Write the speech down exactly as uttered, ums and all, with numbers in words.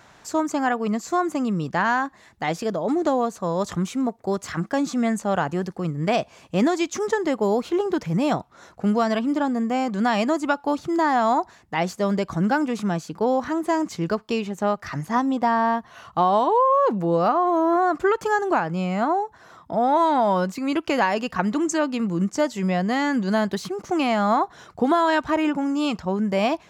수험 생활하고 있는 수험생입니다. 날씨가 너무 더워서 점심 먹고 잠깐 쉬면서 라디오 듣고 있는데 에너지 충전되고 힐링도 되네요. 공부하느라 힘들었는데 누나 에너지 받고 힘나요. 날씨 더운데 건강 조심하시고 항상 즐겁게 해주셔서 감사합니다. 어, 뭐야, 플로팅하는 거 아니에요? 어, 지금 이렇게 나에게 감동적인 문자 주면은 누나는 또 심쿵해요. 고마워요, 팔일공님. 더운데